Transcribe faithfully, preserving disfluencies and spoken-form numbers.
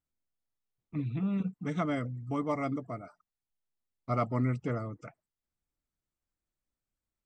Ujú. Déjame, voy borrando para, para ponerte la otra.